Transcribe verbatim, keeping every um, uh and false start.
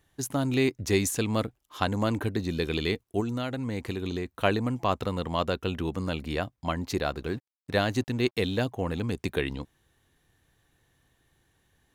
രാജസ്ഥാനിലെ ജയ്സൽമർ, ഹനുമാൻഘട്ട് ജില്ലകളിലെ ഉൾനാടൻ മേഖലകളിലെ കളിമൺ പാത്ര നിർമ്മാതാക്കൾ രൂപം നൽകിയ മൺചിരാതുകൾ രാജ്യത്തിന്റെ എല്ലാ കോണിലും എത്തിക്കഴിഞ്ഞു.